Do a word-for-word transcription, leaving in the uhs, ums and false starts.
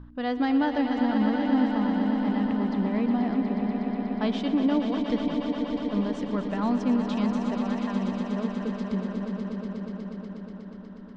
But as my mother has not murdered my father and afterwards married my uncle, I shouldn't know what to think, unless it were balancing the chances of our having no good to do.